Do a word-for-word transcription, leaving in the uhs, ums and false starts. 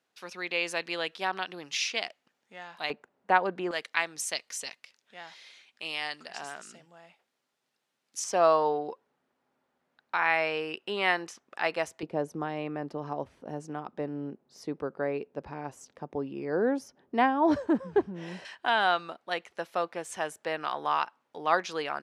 for three days, I'd be like, yeah, I'm not doing shit. Yeah. Like, that would be like, I'm sick, sick. Yeah. And, um, the same way. So I, and I guess because my mental health has not been super great the past couple years now, mm-hmm. um, like the focus has been a lot largely on